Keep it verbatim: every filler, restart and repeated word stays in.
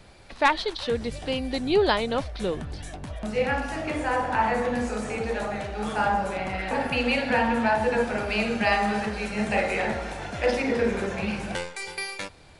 fashion show displaying the new line of clothes. J Hamster के साथ I have been associated अपने दो साल हो गए हैं. A female brand ambassador for a male brand was a genius idea, especially because it was me.